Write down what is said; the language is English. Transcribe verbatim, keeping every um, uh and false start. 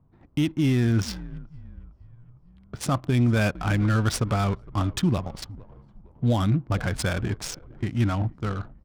it is something that I'm nervous about on two levels. One, like I said, it's, you know, they're